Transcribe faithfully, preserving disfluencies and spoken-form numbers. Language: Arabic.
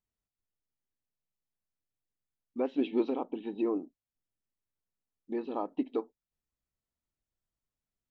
بس مش بيظهر على التلفزيون، بيظهر على التيك توك.